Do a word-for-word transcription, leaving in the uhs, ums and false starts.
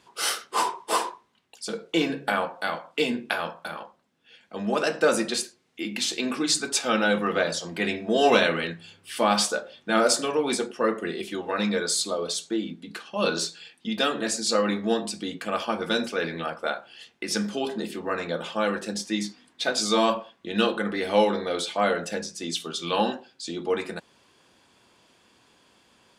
So in, out, out, in, out, out. And what that does, it just, it just increases the turnover of air. So I'm getting more air in faster. Now that's not always appropriate if you're running at a slower speed, because you don't necessarily want to be kind of hyperventilating like that. It's important if you're running at higher intensities. Chances are you're not going to be holding those higher intensities for as long, so your body can